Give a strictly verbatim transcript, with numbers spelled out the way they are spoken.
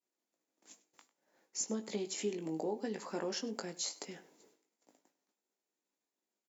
смотреть фильм гоголь в хорошем качестве